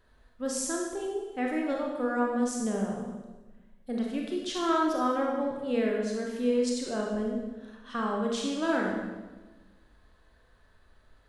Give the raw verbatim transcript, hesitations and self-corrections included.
was something every little girl must know, and if Yuki-chan's honorable ears refused to open, how would she learn?